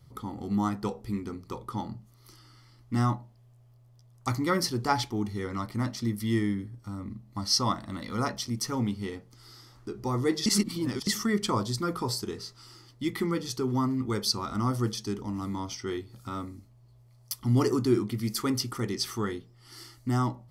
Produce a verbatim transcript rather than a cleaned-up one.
dot com or my dot pingdom dot com. Now, I can go into the dashboard here and I can actually view um, my site, and it will actually tell me here that by registering, you know, it's free of charge, there's no cost to this. You can register one website, and I've registered Online Mastery, um, and what it will do, it will give you twenty credits free. Now,